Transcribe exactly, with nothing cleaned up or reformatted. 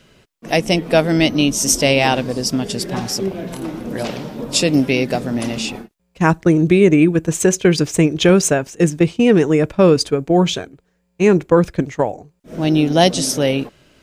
I think government needs to stay out of it as much as possible, really. It shouldn't be a government issue. Kathleen Beatty with the Sisters of Saint Joseph's is vehemently opposed to abortion and birth control. When you legislate